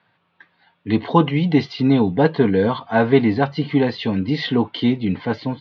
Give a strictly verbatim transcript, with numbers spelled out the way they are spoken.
Les produits destinés aux bateleurs avaient les articulations disloquées d'une façon spéciale.